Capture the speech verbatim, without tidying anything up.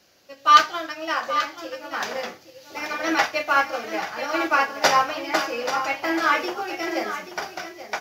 പാത്രം ഉണ്ടെങ്കിൽ അതിലാണ് ചെയ്യുന്നത് നല്ലത്. അല്ലെങ്കിൽ നമ്മുടെ മറ്റേ പാത്രം ഇല്ല, അലോമിനിയം പാത്രത്തിലാകുമ്പോൾ ഇങ്ങനെ ചെയ്യുമ്പോൾ പെട്ടെന്ന് അടിക്കൊഴിക്കാൻ ചാൻസ്.